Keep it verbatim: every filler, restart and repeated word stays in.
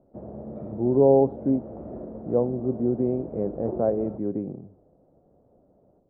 Buroh Street, Yonge Building, and S I A Building.